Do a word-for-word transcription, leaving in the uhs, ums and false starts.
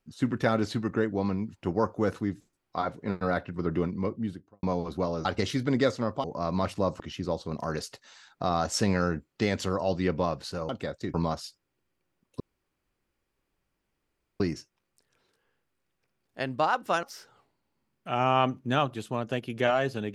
super talented, super great woman to work with. We've I've interacted with her doing music promo as well as okay. She's been a guest on our podcast. Uh, much love because she's also an artist, uh, singer, dancer, all the above. So podcast too from us, please. And Bob, finals. Um, no, just want to thank you guys and.